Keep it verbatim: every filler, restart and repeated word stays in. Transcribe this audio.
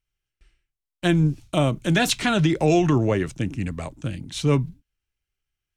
And uh, and that's kind of the older way of thinking about things. So